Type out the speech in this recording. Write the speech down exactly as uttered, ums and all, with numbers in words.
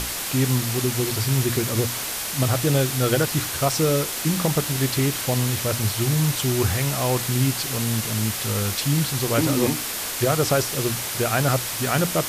geben, wo, wo sich das hinentwickelt. Also man hat ja eine, eine relativ krasse Inkompatibilität von, ich weiß nicht, Zoom zu Hangout, Meet und, und äh, Teams und so weiter. Mhm. Also ja, das heißt, also der eine hat die eine Plattform,